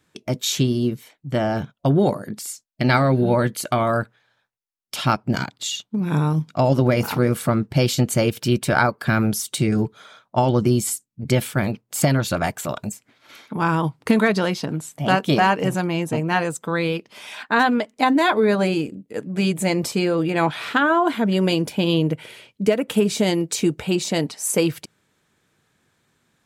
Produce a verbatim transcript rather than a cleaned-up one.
achieve the awards. And our awards are top notch. Wow. All the way wow. through from patient safety to outcomes to all of these different centers of excellence. Wow. Congratulations. Thank that, you. That is amazing. That is great. Um, and that really leads into, you know, how have you maintained dedication to patient safety?